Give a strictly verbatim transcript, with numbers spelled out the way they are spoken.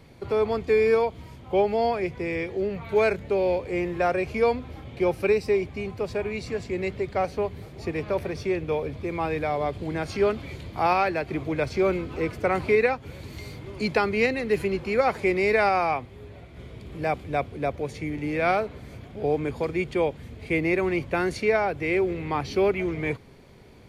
Puerto de Montevideo como este, un puerto en la región que ofrece distintos servicios, y en este caso se le está ofreciendo el tema de la vacunación a la tripulación extranjera, y también en definitiva genera la, la, la posibilidad, o mejor dicho, genera una instancia de un mayor y un mejor